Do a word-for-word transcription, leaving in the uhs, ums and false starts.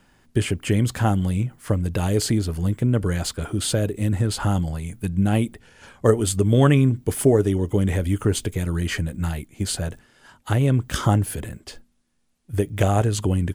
Bishop James Conley from the Diocese of Lincoln, Nebraska, who said in his homily the night, or it was the morning before they were going to have Eucharistic adoration at night, he said, "I am confident that God is going to